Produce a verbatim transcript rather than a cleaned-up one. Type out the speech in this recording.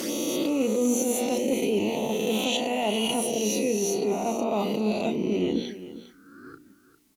Även efter husstupa på avdelningen.